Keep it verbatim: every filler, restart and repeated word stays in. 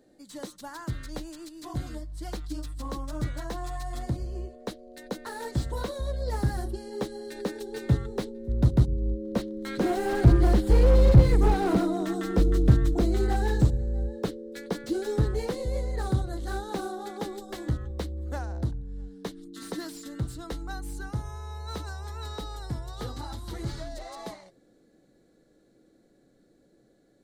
You just drive me. Wanna take you for a ride. I just wanna love you. Girl, nothing wrong with us doing it all alone. Just listen to my song. You're my freedom.